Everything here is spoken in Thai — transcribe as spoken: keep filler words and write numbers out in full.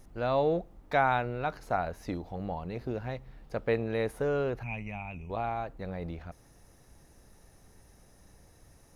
แล้วการรักษาสิวของหมอนี่คือให้จะเป็นเลเซอร์ทายาหรือว่ายังไงดีครับ